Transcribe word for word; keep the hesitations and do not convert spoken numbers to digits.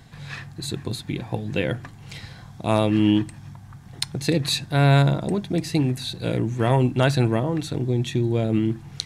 There's supposed to be a hole there. Um, that's it. Uh, I want to make things uh, round, nice and round, so I'm going to um,